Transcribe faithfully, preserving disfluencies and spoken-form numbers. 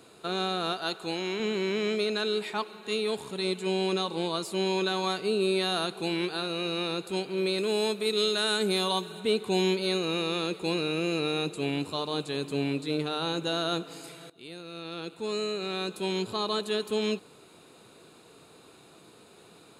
جاءكم من الحق يخرجون الرسول وإياكم أن تؤمنوا بالله ربكم إن كنتم خرجتم جهادا إن كنتم خرجتم